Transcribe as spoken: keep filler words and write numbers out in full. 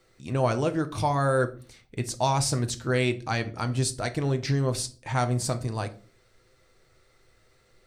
you know, I love your car. It's awesome. It's great. I, I'm just, I can only dream of having something like